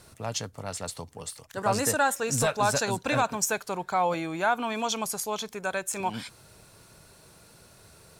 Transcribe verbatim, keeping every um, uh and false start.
Plaća je porasla sto posto. Dobro, ali nisu rasle isto za, plaće za, u privatnom sektoru kao i u javnom i možemo se složiti da recimo